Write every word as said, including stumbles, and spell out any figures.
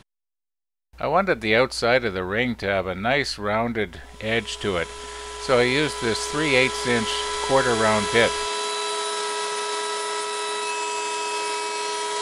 I wanted the outside of the ring to have a nice rounded edge to it, so I used this three eighths inch quarter round bit.